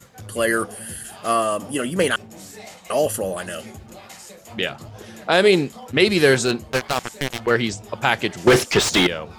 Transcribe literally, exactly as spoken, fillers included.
player. Um, you know, you may not at all for all I know. Yeah. I mean, maybe there's an, there's an opportunity where he's a package with Castillo